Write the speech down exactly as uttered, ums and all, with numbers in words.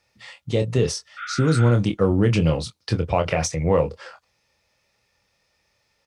Get this, she was one of the originals to the podcasting world.